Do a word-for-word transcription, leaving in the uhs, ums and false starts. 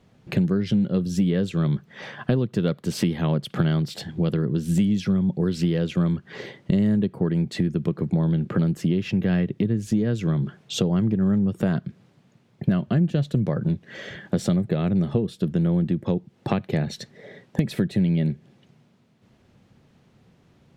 conversion of Zeezrom. I looked it up to see how it's pronounced, whether it was Zeezrom or Zeezrom, and according to the Book of Mormon pronunciation guide, it is Zeezrom, so I'm going to run with that. Now, I'm Justin Barton, a son of God and the host of the Know and Do Pope podcast. Thanks for tuning in.